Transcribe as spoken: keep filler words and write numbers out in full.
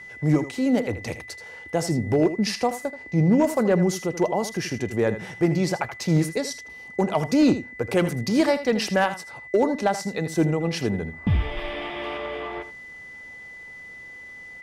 Myokine entdeckt. Das sind Botenstoffe, die nur von der Muskulatur ausgeschüttet werden, wenn diese aktiv ist. Und auch die bekämpfen direkt den Schmerz und lassen Entzündungen schwinden.